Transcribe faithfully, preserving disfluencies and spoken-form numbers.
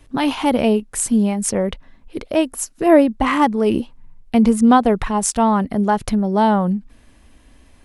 "My head aches," he answered. "It aches very badly." And his mother passed on and left him alone.